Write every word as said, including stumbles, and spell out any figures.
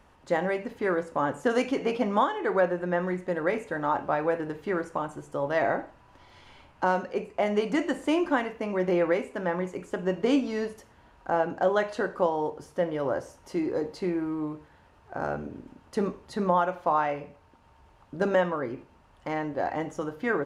generate the fear response. So they can, they can monitor whether the memory's been erased or not by whether the fear response is still there. Um, it, and they did the same kind of thing where they erased the memories, except that they used um, electrical stimulus to uh, to um, to to modify the memory, and uh, and so the fear